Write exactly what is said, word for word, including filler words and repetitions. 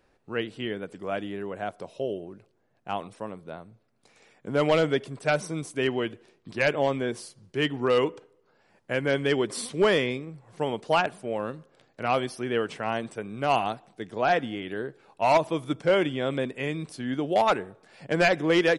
right here that the gladiator would have to hold out in front of them. And then one of the contestants, they would get on this big rope, and then they would swing from a platform, and obviously they were trying to knock the gladiator off of the podium and into the water. And that